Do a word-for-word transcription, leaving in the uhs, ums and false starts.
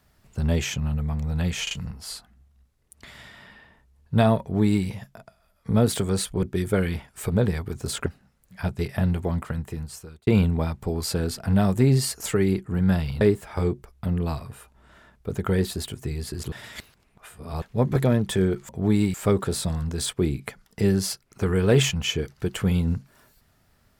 the nation and among the nations. Now, we, most of us would be very familiar with the scripture at the end of First Corinthians thirteen, where Paul says, "And now these three remain, faith, hope, and love, but the greatest of these is love." What we're going to we focus on this week is the relationship between